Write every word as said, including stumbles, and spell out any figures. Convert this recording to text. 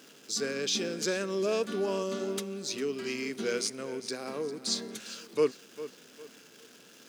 Possessions and loved ones you'll leave, there's no doubt. But, but